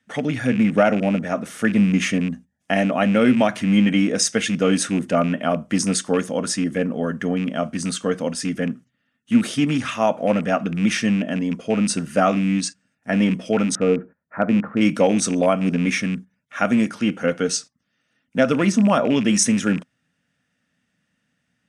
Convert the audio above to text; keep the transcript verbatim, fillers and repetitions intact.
probably heard me rattle on about the friggin' mission. And I know my community, especially those who have done our Business Growth Odyssey event or are doing our Business Growth Odyssey event, you'll hear me harp on about the mission and the importance of values and the importance of having clear goals aligned with a mission, having a clear purpose. Now, the reason why all of these things are important